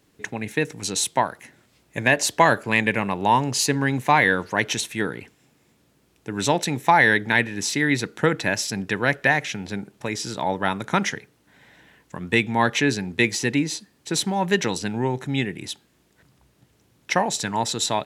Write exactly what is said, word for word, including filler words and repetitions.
twenty-fifth was a spark, and that spark landed on a long simmering fire of righteous fury. The resulting fire ignited a series of protests and direct actions in places all around the country, from big marches in big cities to small vigils in rural communities. Charleston also saw